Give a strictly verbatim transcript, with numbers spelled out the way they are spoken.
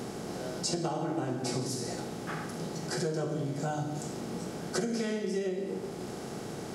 제 마음을 많이 태웠어요. 그러다 보니까 그렇게 이제